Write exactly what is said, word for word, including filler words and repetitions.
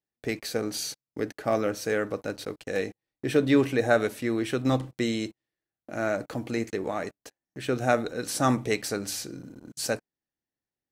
pixels with colors here, but that's okay. You should usually have a few. You should not be uh, completely white. You should have uh, some pixels set.